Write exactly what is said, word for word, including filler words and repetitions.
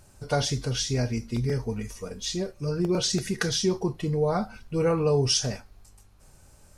Cretaci terciari tingué alguna influència, la diversificació continuà durant l'Eocè.